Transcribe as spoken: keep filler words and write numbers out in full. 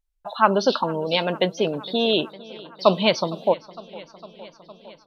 ความรู้สึกของหนูเนี่ยมันเป็นสิ่งที่สมเหตุสมผล